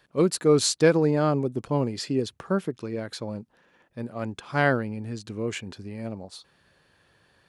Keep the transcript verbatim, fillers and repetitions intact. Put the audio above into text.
Oates goes steadily on with the ponies. He is perfectly excellent and untiring in his devotion to the animals.